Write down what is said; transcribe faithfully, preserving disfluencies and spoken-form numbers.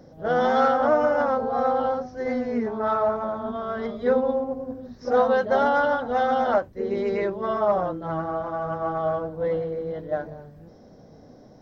Голосимаю, солдати вона виря.